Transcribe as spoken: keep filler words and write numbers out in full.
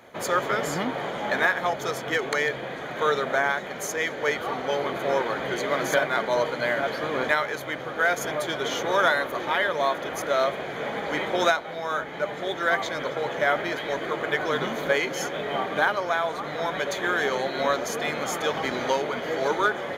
surface, mm-hmm. and that helps us get weight further back and save weight from blowing forward, because you want to okay. send that ball up in there. Absolutely. Now, as we progress into the short irons, the higher lofted stuff, we pull that more, the pull direction of the whole cavity is more perpendicular to the face. That allows more material, more of the stainless steel to be low and forward.